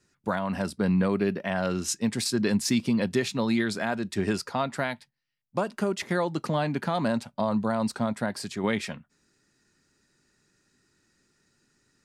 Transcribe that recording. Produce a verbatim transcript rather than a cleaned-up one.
Brown has been noted as interested in seeking additional years added to his contract, but Coach Carroll declined to comment on Brown's contract situation.